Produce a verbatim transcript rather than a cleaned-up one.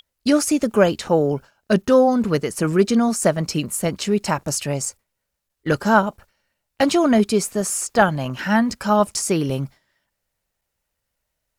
You'll see the Great Hall, adorned with its original seventeenth century tapestries. Look up, and you'll notice the stunning hand-carved ceiling